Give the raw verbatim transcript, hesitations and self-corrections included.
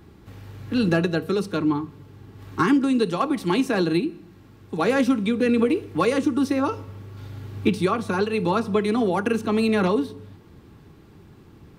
That is that fellow's karma. I am doing the job, it's my salary. Why I should give to anybody? Why I should do seva? It's your salary, boss, but you know water is coming in your house.